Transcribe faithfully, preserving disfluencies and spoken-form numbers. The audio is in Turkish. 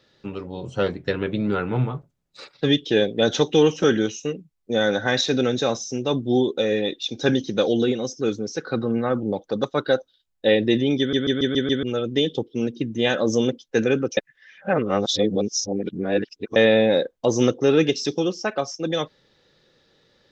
bu söylediklerime bilmiyorum ama. Tabii ki. Yani çok doğru söylüyorsun. Yani her şeyden önce aslında bu e, şimdi tabii ki de olayın asıl öznesi kadınlar bu noktada. Fakat e, dediğin gibi gibi gibi gibi gibi bunlara değil toplumdaki diğer azınlık kitlelere de çok şey e, azınlıkları geçecek olursak aslında bir